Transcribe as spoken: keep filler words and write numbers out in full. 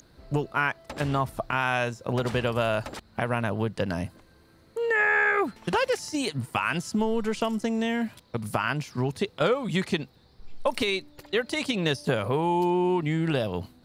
will act enough as a little bit of a... I ran out of wood, didn't I? No! Did I just see advanced mode or something there? Advanced rotate. Oh, you can... Okay, they're taking this to a whole new level.